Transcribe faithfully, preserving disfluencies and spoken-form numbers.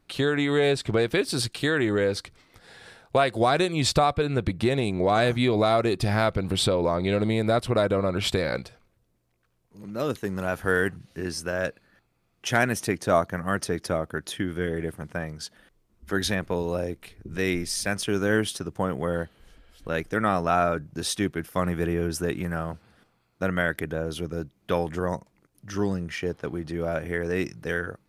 security risk. But if it's a security risk, like, why didn't you stop it in the beginning? Why have you allowed it to happen for so long? You know what I mean? That's what I don't understand. Another thing that I've heard is that China's TikTok and our TikTok are two very different things. For example, like, they censor theirs to the point where, like, they're not allowed the stupid funny videos that, you know, that America does, or the dull drool- drooling shit that we do out here. They, they're